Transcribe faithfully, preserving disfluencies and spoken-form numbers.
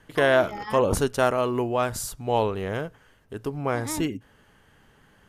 Kayak Oh ya. kalau secara luas mallnya itu Mm-mm. masih